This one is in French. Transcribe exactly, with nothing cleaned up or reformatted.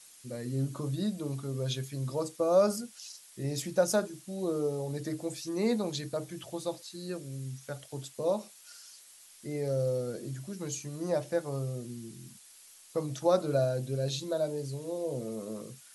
Bah, il y a eu le Covid, donc heu, bah, j'ai fait une grosse pause et suite à ça, du coup, heu, on était confinés, donc j'ai pas pu trop sortir ou faire trop de sport et heu et du coup, je me suis mis à faire, hem, comme toi, de la de la gym à la maison, heu